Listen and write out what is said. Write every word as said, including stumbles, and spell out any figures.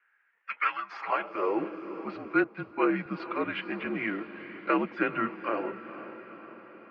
The villain's slide valve was invented by the Scottish engineer Alexander Allan.